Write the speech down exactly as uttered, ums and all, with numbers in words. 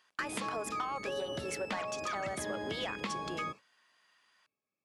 I suppose all the Yankees would like to tell us what we ought to do.